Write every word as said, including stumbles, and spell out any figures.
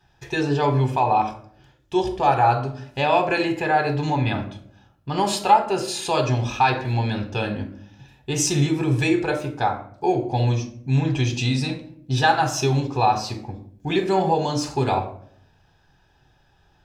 Com certeza já ouviu falar. Torto Arado é a obra literária do momento, mas não se trata só de um hype momentâneo. Esse livro veio para ficar, ou como muitos dizem, já nasceu um clássico. O livro é um romance rural.